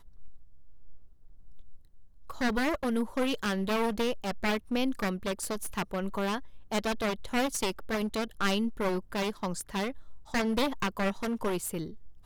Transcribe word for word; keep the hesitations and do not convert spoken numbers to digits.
খবৰ অনুসৰি আণ্ডাৰউডে এপাৰ্টমেণ্ট কমপ্লেক্সত স্থাপন কৰা এটা তথ্যৰ চেকপইণ্টত আইন প্ৰয়োগকাৰী সংস্থাৰ সন্দেহ আকৰ্ষণ কৰিছিল।